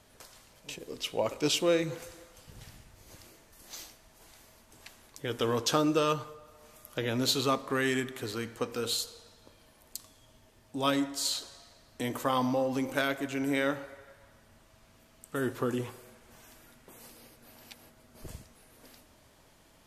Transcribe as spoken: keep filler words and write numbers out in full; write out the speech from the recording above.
Okay, let's walk this way. You got the rotunda. Again, this is upgraded because they put this lights and crown molding package in here. Very pretty.